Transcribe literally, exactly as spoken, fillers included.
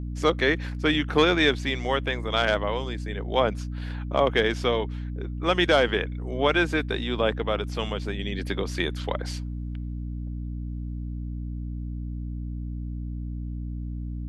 It's okay. So you clearly have seen more things than I have. I've only seen it once. Okay, so uh, let me dive in. What is it that you like about it so much that you needed to go see it twice?